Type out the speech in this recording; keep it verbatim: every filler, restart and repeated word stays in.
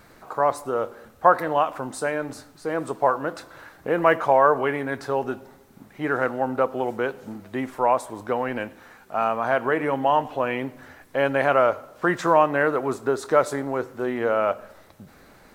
across the parking lot from Sam's, Sam's apartment in my car, waiting until the heater had warmed up a little bit and the defrost was going. And um, I had Radio Mom playing, and they had a preacher on there that was discussing with the uh,